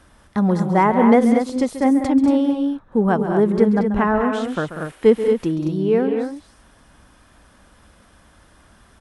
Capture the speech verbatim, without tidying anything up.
And was that a message to send to me, who have lived in the parish for fifty years?